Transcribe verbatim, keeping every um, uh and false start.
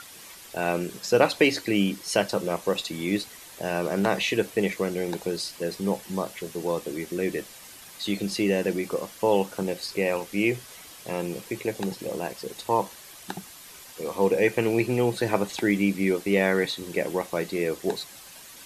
Um, so that's basically set up now for us to use, um, and that should have finished rendering because there's not much of the world that we've loaded. So you can see there that we've got a full kind of scale view, and if we click on this little X at the top, we'll hold it open, and we can also have a three D view of the area so we can get a rough idea of what's